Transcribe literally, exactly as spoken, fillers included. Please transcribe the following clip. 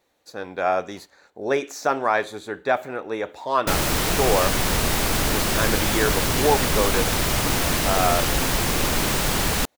And uh, these late sunrises are definitely upon us, for sure, this time of the year before we go to uh,